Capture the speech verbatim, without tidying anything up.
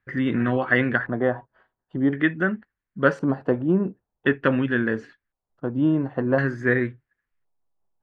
لي إن هو هينجح نجاح كبير جدا، بس محتاجين التمويل اللازم. فدي نحلها إزاي؟